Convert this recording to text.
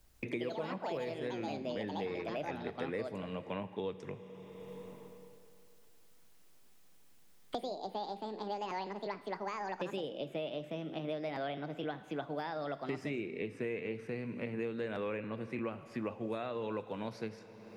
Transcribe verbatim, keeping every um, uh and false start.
El que yo, yo conozco es el, el, el, de, el, de, el, de, el de teléfono, no conozco otro. Sí, sí, ese, ese es de ordenadores, no sé si lo, si lo has jugado o lo conoces. Sí, sí, ese, ese es de ordenadores, no sé si lo, si lo has jugado o lo conoces. Sí, sí, ese, ese es de ordenadores, no sé si lo, si lo has jugado o lo conoces.